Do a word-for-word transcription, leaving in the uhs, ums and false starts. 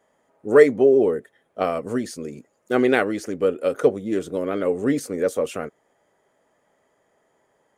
Ray Borg uh, recently. I mean, not recently, but a couple years ago. And I know recently, that's what I was trying to